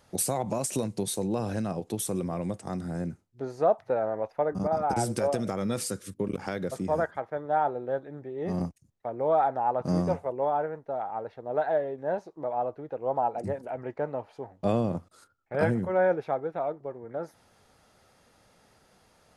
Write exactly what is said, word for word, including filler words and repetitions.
وصعب اصلا توصل لها هنا او توصل لمعلومات عنها هنا. بالظبط، انا بتفرج اه بقى انت على لازم اللي هو، تعتمد على نفسك في كل حاجة بتفرج فيها. حرفيا لا على اللي هي الام بي اي. اه. فاللي هو انا على تويتر، اه. فاللي هو عارف انت، علشان الاقي ناس ببقى على تويتر اللي هو مع الأجا- الامريكان نفسهم. اه. فهي ايوه. الكورة هي اللي شعبيتها اكبر، والناس